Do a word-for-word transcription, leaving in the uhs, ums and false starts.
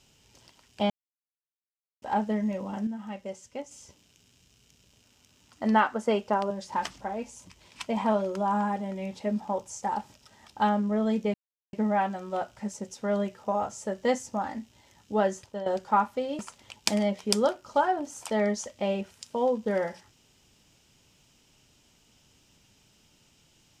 and the other new one, the hibiscus. And that was eight dollars half price. They have a lot of new Tim Holtz stuff. Um, really dig around and look because it's really cool. So this one was the coffees. And if you look close, there's a folder.